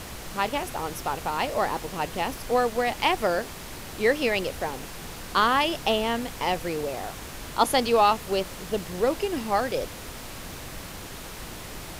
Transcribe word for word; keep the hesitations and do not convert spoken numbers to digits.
podcast on Spotify or Apple Podcasts or wherever you're hearing it from. I am everywhere. I'll send you off with The Brokenhearted.